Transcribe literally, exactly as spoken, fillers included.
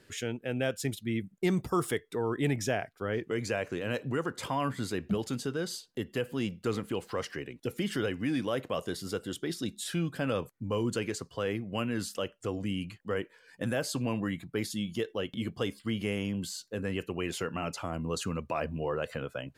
And that seems to be imperfect or inexact, right? Exactly. And whatever tolerances they built into this, it definitely doesn't feel frustrating. The feature that I really like about this is that there's basically two kind of modes, I guess, of play. One is like the league, right? And that's the one where you can basically get like, you can play three games and then you have to wait a certain amount of time unless you want to buy more, that kind of thing.